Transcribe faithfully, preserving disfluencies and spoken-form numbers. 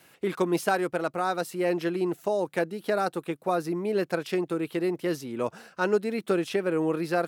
Il commissario per la privacy Angeline Falk ha dichiarato che quasi milletrecento richiedenti asilo hanno diritto a ricevere un risarcimento